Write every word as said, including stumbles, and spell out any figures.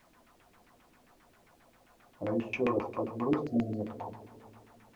А еще раз подбрось монетку.